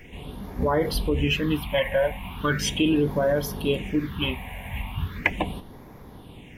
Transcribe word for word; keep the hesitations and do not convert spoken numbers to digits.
White's position is better, but still requires careful play.